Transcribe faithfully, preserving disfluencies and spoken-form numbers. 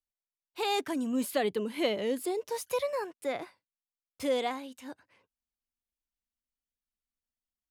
陛下に無視されても平然としてるなんて。プライド。